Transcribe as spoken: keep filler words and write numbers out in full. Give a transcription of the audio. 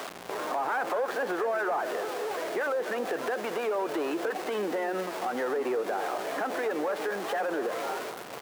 Well, hi, folks. This is Roy Rogers. You're listening to W D O D thirteen ten on your radio dial. Country and Western Chattanooga.